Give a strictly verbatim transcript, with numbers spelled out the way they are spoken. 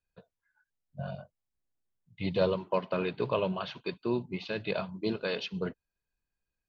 Nah, di dalam portal itu kalau masuk itu bisa diambil kayak sumber